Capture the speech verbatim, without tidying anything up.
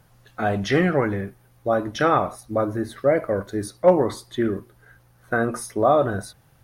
I generally like jazz, but this record is oversteered, thanks loudness.